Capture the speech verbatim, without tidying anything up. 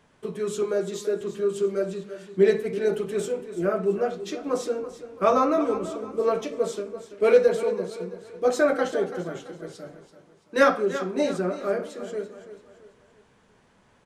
tutuyorsun mecliste, tutuyorsun meclis milletvekiline tutuyorsun. Ya bunlar çıkmasın. Hala anlamıyor musun? Bunlar çıkmasın. Böyle ders olmasın. Baksana kaç tane kitap açtık vesaire. Ne yapıyorsun? Ne izah? Hepsini söyle.